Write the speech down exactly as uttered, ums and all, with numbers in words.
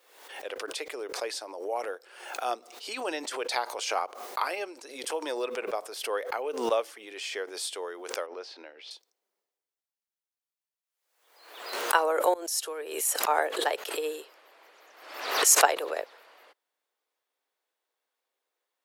at a particular place on the water. Um, he went into a tackle shop. I am. You told me a little bit about this story. I would love for you to share this story with our listeners. Our own stories are like a spider web.